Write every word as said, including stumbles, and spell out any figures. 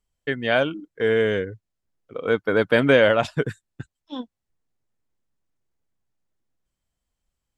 Genial. Eh, pero dep- depende, ¿verdad?